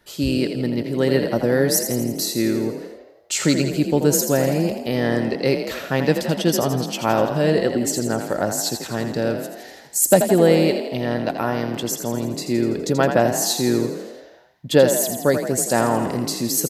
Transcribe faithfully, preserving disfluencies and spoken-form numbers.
He manipulated others into treating people this way, and it kind of touches on his childhood, at least enough for us to kind of speculate, and I am just going to do my best to just break this down into